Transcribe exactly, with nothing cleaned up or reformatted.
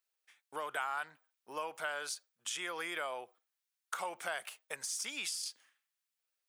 Rodon, Lopez, Giolito, Kopech, and Cease.